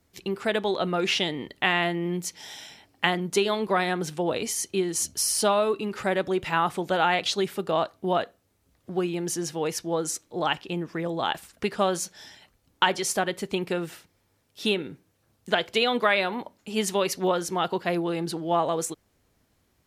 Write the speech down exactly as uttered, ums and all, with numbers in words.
incredible emotion, and and Dion Graham's voice is so incredibly powerful that I actually forgot what Williams's voice was like in real life, because I just started to think of him. Like Dion Graham, his voice was Michael K. Williams while I was listening.